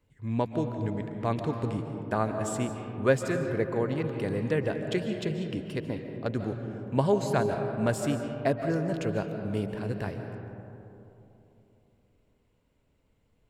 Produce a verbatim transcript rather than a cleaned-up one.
ꯃꯄꯣꯛ ꯅꯨꯃꯤꯠ ꯄꯥꯡꯊꯣꯛꯄꯒꯤ ꯇꯥꯡ ꯑꯁꯤ ꯋꯦꯁꯇꯔꯟ ꯒ꯭ꯔꯦꯒꯣꯔꯤꯌꯟ ꯀꯦꯂꯦꯟꯗꯔꯗ ꯆꯍꯤ ꯆꯍꯤꯒꯤ ꯈꯦꯠꯅꯩ, ꯑꯗꯨꯕꯨ ꯃꯍꯧꯁꯥꯅ ꯃꯁꯤ ꯑꯦꯄ꯭ꯔꯤꯜ ꯅꯠꯇ꯭ꯔꯒ ꯃꯦ ꯊꯥꯗ ꯇꯥꯏ꯫